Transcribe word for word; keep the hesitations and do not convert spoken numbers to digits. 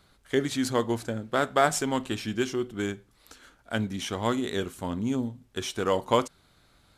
خیلی چیزها گفتن. بعد بحث ما کشیده شد به اندیشه های عرفانی و اشتراکات